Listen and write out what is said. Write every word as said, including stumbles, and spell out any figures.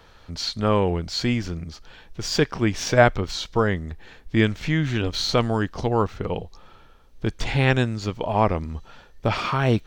and snow and seasons, the sickly sap of spring, the infusion of summery chlorophyll, the tannins of autumn, the high